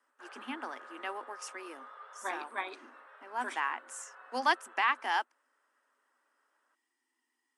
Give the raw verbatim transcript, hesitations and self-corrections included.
you can handle it. You know what works for you. So, right, right. I love for that. Sure. Well, let's back up.